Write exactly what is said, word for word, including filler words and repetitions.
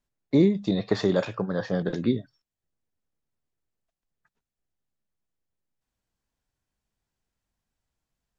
y tienes que seguir las recomendaciones del guía.